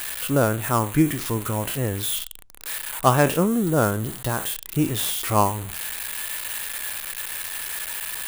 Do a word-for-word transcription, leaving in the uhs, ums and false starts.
to learn how beautiful God is. I had only learned that He is strong.